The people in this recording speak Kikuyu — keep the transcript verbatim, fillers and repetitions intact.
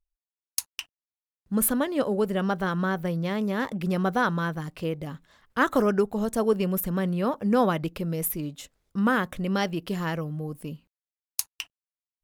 Mũcemanio ũgũthira mathaa ma thaa inyanya nginya mathaa ma thaa kenda. Akorwo ndũkũhota gũthiĩ mũcemanio, no wandĩke message. Mark nĩ mathiĩ kĩharo ũmũthĩ.